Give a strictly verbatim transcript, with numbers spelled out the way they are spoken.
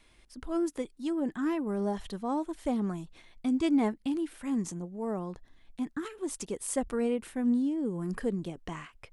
Suppose that you and I were left of all the family and didn't have any friends in the world, and I was to get separated from you and couldn't get back.